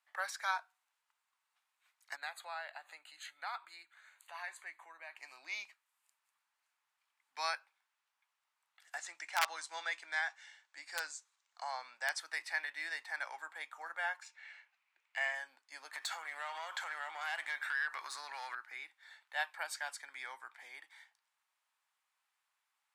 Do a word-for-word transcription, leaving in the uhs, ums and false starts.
Prescott. And that's why I think he should not be the highest paid quarterback in the league. But I think the Cowboys will make him that because um, that's what they tend to do. They tend to overpay quarterbacks. And you look at Tony Romo. Tony Romo had a good career but was a little overpaid. Dak Prescott's going to be overpaid.